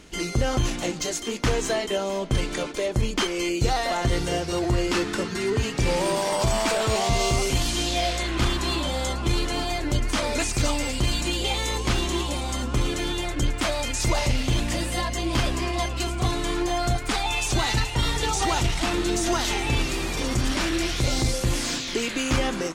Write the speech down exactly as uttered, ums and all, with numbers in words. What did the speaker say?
No, and just because I don't pick up every day, yeah, find another way to communicate. Let's go. Sweat. Cause I've been hitting up your phone all day. Sweat. Sweat. Sweat. B B M